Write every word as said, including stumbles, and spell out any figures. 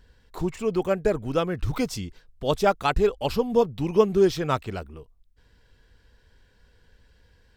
খুচরো দোকানটার গুদামে ঢুকেছি, পচা কাঠের অসম্ভব দুর্গন্ধ এসে নাকে লাগল।